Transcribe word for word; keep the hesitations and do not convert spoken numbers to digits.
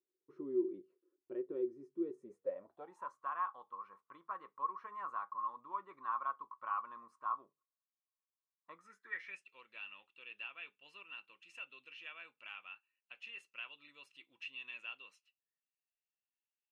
porušujú ich. Preto existuje systém, ktorý sa stará o to, že v prípade porušenia zákonov dôjde k návratu k právnemu stavu. Existuje šesť orgánov, ktoré dávajú pozor na to, či sa dodržiavajú práva a či je spravodlivosti učinené zadosť.